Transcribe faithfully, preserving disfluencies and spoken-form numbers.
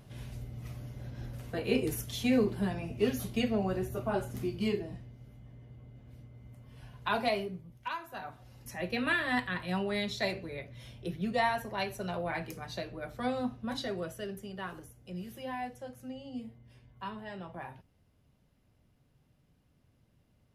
But it is cute, honey. It's giving what it's supposed to be giving. Okay, also, take in mind, I am wearing shapewear. If you guys would like to know where I get my shapewear from, my shapewear is seventeen dollars. And you see how it tucks me in? I don't have no problem.